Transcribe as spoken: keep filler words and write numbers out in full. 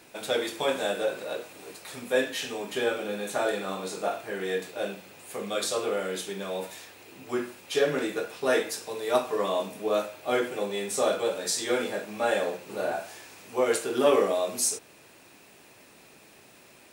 And Toby's point there that uh, conventional German and Italian armours of that period, and from most other areas we know of, would generally, the plate on the upper arm were open on the inside, weren't they? So you only had mail there. Whereas the lower arms,